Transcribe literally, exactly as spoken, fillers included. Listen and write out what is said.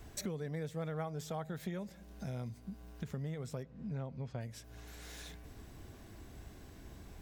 School, they made us run around the soccer field. Um, for me, it was like, no, no thanks.